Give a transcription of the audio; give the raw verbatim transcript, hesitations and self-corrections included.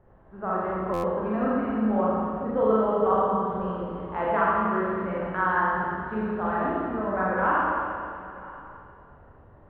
This is obviously difficult, but you know season one, we saw the love blossom between uh, Daphne Bridgerton and Duke Simon. You'll remember that.